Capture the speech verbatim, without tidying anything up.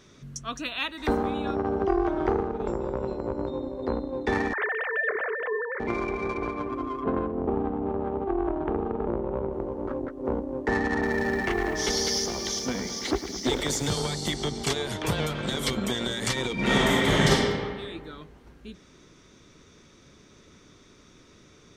Okay, edit this video. Niggas know I keep it player. Never been a hater, baby. There you go. He